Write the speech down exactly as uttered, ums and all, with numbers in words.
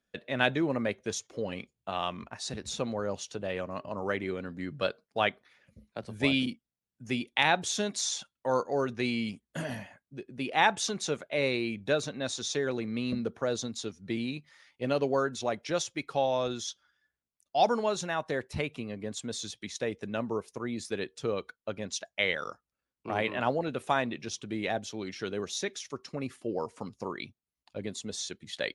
And I do want to make this point. Um, I said it somewhere else today on a, on a radio interview, but like That's a the, the absence or, or the, the, the absence of A doesn't necessarily mean the presence of B. In other words, like just because Auburn wasn't out there taking against Mississippi State the number of threes that it took against air, right? Mm-hmm. And I wanted to find it just to be absolutely sure. They were six for twenty-four from three against Mississippi State.